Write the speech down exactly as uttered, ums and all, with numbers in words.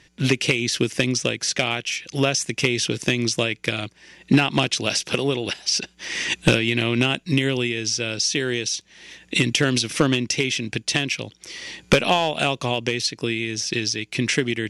the case with things like Scotch, less the case with things like, uh, not much less, but a little less. Uh, you know, not nearly as uh, serious in terms of fermentation potential. But all alcohol basically is, is a contributor